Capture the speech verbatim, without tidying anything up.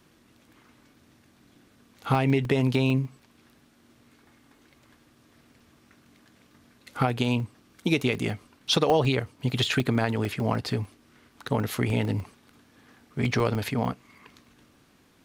High mid-band gain. High gain. You get the idea. So they're all here. You can just tweak them manually if you wanted to. Go into freehand and redraw them if you want.